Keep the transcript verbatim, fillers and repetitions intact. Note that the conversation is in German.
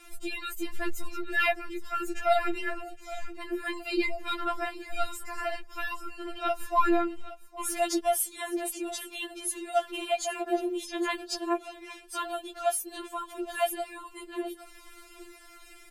Die aus dir vollzogen bleiben, die Straße teuer werden, wenn du ein Weg irgendwann noch ein höheres Gehalt brauchen oder fordern. Es könnte passieren, dass die Unternehmen diese höheren Gehälter aber nicht alleine tragen, sondern die Kosten in Form von Preiserhöhungen